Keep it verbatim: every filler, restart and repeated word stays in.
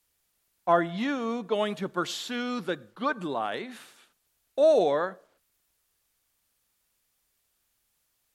Are you going to pursue the good life, or